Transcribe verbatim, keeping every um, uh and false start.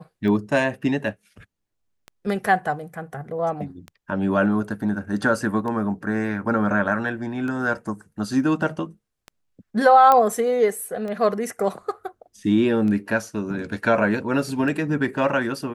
¿Le gusta Spinetta? Me encanta, me encanta, lo amo. Sí. A mí igual me gusta Spinetta. De hecho, hace poco me compré, bueno, me regalaron el vinilo de Artaud. No sé si te gusta Artaud. Lo amo, sí, es el mejor disco. Sí, es un discazo de Pescado Rabioso. Bueno, se supone que es de Pescado Rabioso,